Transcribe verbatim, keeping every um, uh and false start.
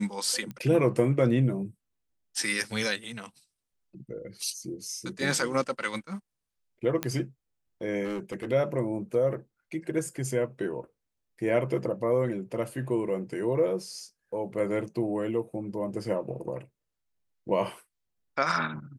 Vos siempre. Claro, tan dañino. Sí, es muy dañino. Eh, Sí, ¿Tú sí, te tienes alguna entiendo. otra pregunta? Claro que sí. Eh, te quería preguntar, ¿qué crees que sea peor? ¿Quedarte atrapado en el tráfico durante horas o perder tu vuelo junto antes de abordar? Wow.